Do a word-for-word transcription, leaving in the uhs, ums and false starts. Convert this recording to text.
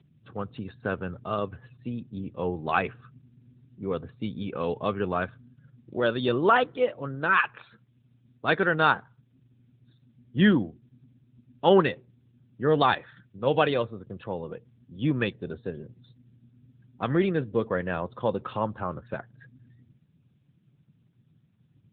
twenty-seven of C E O Life. You are the C E O of your life, whether you like it or not. Like it or not, you own it. Your life. Nobody else has a control of it. You make the decisions. I'm reading this book right now. It's called The Compound Effect.